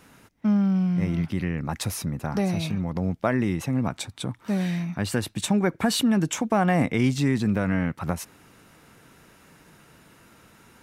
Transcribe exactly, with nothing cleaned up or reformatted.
음. 일기를 마쳤습니다. 네. 사실 뭐 너무 빨리 생을 마쳤죠. 네. 아시다시피 천구백팔십 년대 초반에 에이즈 진단을 받았습니다.